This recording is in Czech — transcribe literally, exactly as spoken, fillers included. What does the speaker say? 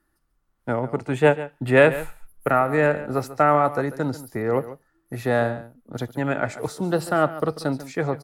Jo, protože Jeff právě zastává tady ten styl, že řekněme až osmdesát procent všeho,